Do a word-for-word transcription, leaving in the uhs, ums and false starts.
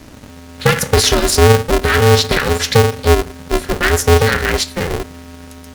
Platz beschlossen und dadurch der Aufstieg in die Verbandsliga erreicht werden.